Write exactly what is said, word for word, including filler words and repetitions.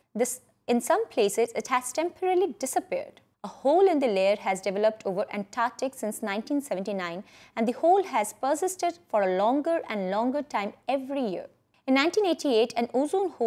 This, in some places, it has temporarily disappeared. A hole in the layer has developed over Antarctic since nineteen seventy-nine, and the hole has persisted for a longer and longer time every year. In nineteen eighty-eight, an ozone hole